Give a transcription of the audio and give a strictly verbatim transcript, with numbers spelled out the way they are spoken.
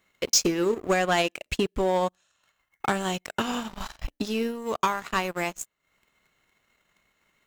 too, where like people are like, oh, you are high risk.